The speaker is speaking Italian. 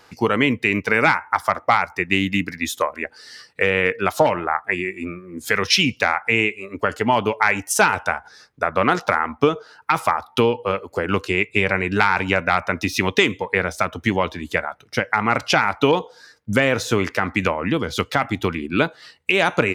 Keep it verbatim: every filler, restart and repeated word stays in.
sicuramente entrerà a far parte dei libri di storia. Eh, la folla inferocita e in qualche modo aizzata da Donald Trump ha fatto eh, quello che era nell'aria da tantissimo tempo, era stato più volte dichiarato, cioè ha marciato verso il Campidoglio, verso Capitol Hill, e ha preso